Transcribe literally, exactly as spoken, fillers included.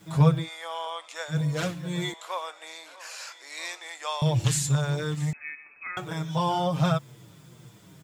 کنی یا گریه میکنی این یا حسین ما هم